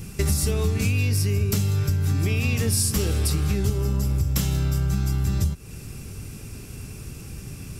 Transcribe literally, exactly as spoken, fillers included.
It's so easy for me to slip to you.